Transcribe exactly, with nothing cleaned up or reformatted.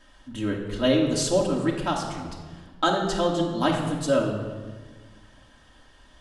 Do it claim the sort of recalcitrant, unintelligent life of its own?